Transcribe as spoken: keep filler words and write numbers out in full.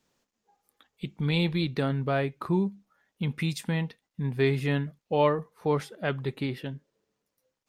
It may be done by coup, impeachment, invasion, or forced abdication.